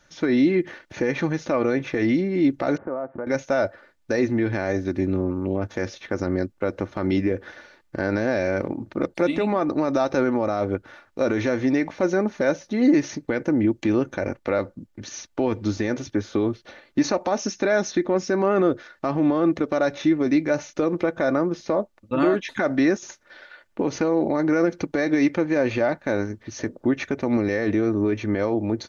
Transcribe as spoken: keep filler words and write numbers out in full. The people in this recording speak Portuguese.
isso aí, fecha um restaurante aí e paga, sei lá, você vai gastar dez mil reais ali no, numa festa de casamento pra tua família, é, né? Pra, pra ter Sim, uma, uma data memorável. Agora, eu já vi nego fazendo festa de cinquenta mil pila, cara, pra, pô, duzentas pessoas. E só passa estresse, fica uma semana arrumando preparativo ali, gastando pra caramba, só dor de exato. cabeça. Pô, isso é uma grana que tu pega aí pra viajar, cara, que você curte com a tua mulher ali, o lua de mel, muito